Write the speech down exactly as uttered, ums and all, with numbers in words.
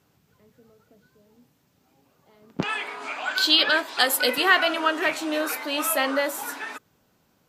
answer more questions. And keep us, if you have any One Direction news, please send us.